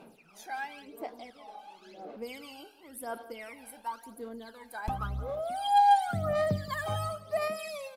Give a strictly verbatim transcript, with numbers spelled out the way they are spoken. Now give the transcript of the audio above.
trying to edit. Vinny is up there. He's about to do another dive bomb.